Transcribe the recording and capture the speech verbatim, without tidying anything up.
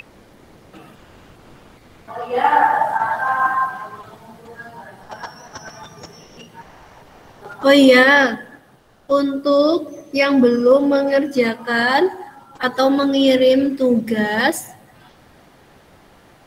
Oh iya, untuk yang belum mengerjakan atau mengirim tugas,